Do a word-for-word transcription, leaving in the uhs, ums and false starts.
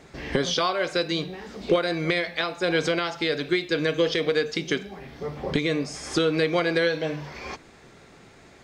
Miz Schaller said the Warden Mayor Alexander Zarnowski has agreed to negotiate with the teachers. Begin soon. They wanted their admin.